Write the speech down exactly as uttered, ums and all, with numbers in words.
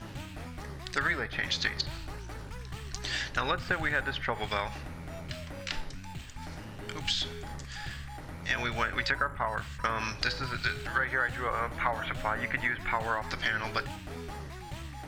the relay change states. Now let's say we had this trouble bell. Oops. And we went, we took our power from, this is, a, right here I drew a power supply. You could use power off the panel, but